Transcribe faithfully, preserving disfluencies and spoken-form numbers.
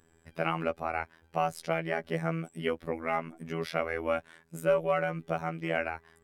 احترام لپاره په استرالیا کې هم یو پروګرام جوړ شوی و. زه غواړم په همدې اړه